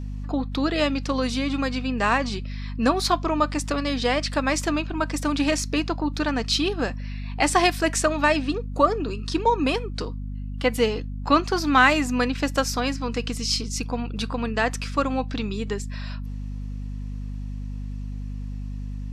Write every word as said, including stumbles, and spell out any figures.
cultura e a mitologia de uma divindade, não só por uma questão energética, mas também por uma questão de respeito à cultura nativa, essa reflexão vai vir quando? Em que momento? Quer dizer, quantas mais manifestações vão ter que existir de comunidades que foram oprimidas,